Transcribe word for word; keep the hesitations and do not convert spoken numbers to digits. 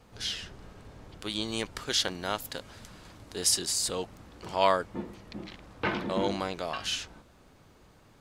push. But you need to push enough to... This is so hard. Oh my gosh.